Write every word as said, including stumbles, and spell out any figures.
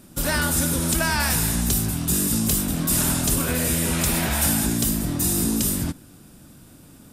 Down to the flag.